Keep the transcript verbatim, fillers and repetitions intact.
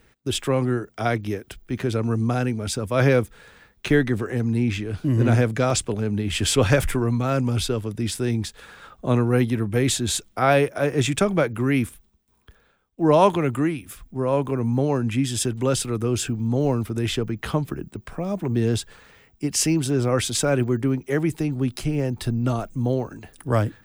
the stronger I get because I'm reminding myself. I have caregiver amnesia mm-hmm. and I have gospel amnesia, so I have to remind myself of these things on a regular basis. I, I as you talk about grief, we're all going to grieve. We're all going to mourn. Jesus said, blessed are those who mourn, for they shall be comforted. The problem is, it seems as our society, we're doing everything we can to not mourn. Right.